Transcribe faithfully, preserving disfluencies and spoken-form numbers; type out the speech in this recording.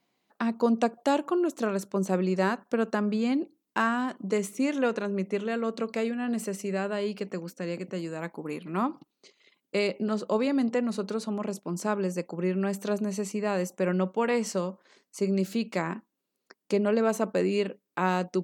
a contactar con nuestra responsabilidad, pero también a decirle o transmitirle al otro que hay una necesidad ahí que te gustaría que te ayudara a cubrir, ¿no? Eh, nos, obviamente nosotros somos responsables de cubrir nuestras necesidades, pero no por eso significa que no le vas a pedir a tu